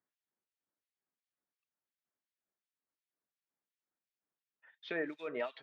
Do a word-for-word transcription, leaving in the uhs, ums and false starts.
所以如果你要推